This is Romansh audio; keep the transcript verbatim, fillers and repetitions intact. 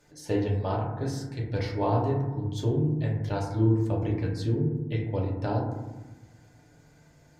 Seigien marcas che perschuadien cunzun entras lur fabricaziun e qualitad?